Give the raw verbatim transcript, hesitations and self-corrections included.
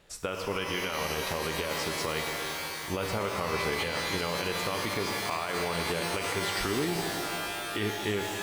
That's what I do now when I tell the guests. It's like, let's have a conversation, yeah. you know, and it's not because I want to get, like, because truly, if, if